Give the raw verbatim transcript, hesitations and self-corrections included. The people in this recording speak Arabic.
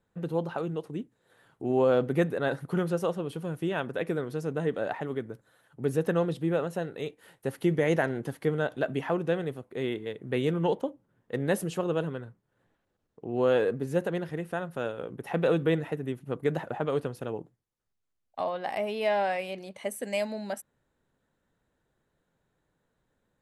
بتوضح قوي النقطه دي. وبجد انا كل مسلسل اصلا بشوفها فيه انا بتاكد ان المسلسل ده هيبقى حلو جدا. وبالذات ان هو مش بيبقى مثلا ايه تفكير بعيد عن تفكيرنا، لا بيحاولوا دايما يفك... إيه، يبينوا نقطه الناس مش واخده بالها منها. وبالذات امينه خليل فعلا فبتحب قوي تبين الحته دي، فبجد بحب قوي تمثيلها برضه. اه لا هي يعني تحس ان هي ممثلة